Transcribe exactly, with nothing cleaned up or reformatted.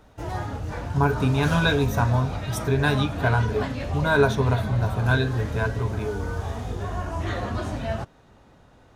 Martiniano Leguizamón estrena allí Calandria, una de las obras fundacionales del teatro criollo.